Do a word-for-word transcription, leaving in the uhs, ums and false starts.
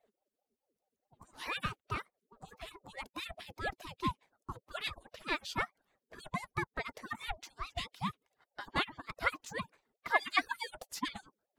ঘোড়াটা গর্তের ভেতর থেকে উপরে উঠে আসা ফুটন্ত পাথর আর ঢোল দেখে আমার মাথার চুল ঠান্ডা হয়ে উঠছিল।